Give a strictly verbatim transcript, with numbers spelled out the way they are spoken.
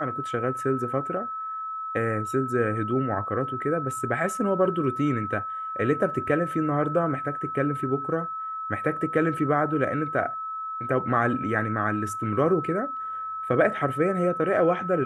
انا كنت شغال سيلز فتره، آه، سيلز هدوم وعقارات وكده، بس بحس ان هو برضو روتين. انت اللي انت بتتكلم فيه النهارده محتاج تتكلم فيه بكره، محتاج تتكلم فيه بعده، لان انت انت مع ال- يعني مع الاستمرار وكده، فبقت حرفيا هي طريقه واحده